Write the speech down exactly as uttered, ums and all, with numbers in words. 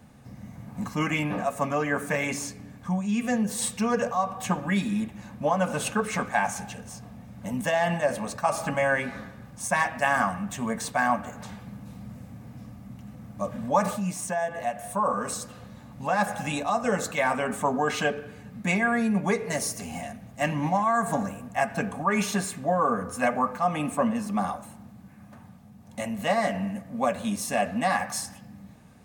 including a familiar face who even stood up to read one of the scripture passages, and then, as was customary, sat down to expound it. But what he said at first left the others gathered for worship bearing witness to him and marveling at the gracious words that were coming from his mouth. And then what he said next